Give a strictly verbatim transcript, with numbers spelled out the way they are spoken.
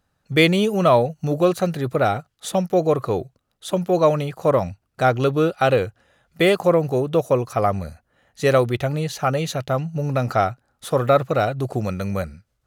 बेनि उनाव मुगल सान्थ्रिफोरा समपगड़खौ (सामपगावनि खरं) गाग्लोबो आरो बे खरंखौ दख'ल खालामो, जेराव बिथांनि सानै-साथाम मुंदांखा सरदारफोरा दुखु मोनदोंमोन।